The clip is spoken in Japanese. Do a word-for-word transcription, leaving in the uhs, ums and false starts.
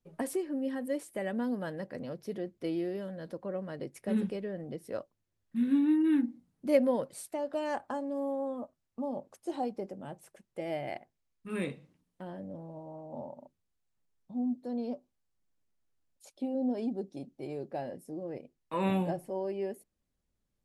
足踏み外したらマグマの中に落ちるっていうようなところまで近づけるんですよ。うん、でもう下があのもう靴履いてても暑くて、はい、あの本当に地球の息吹っていうか、すごいなんかそういう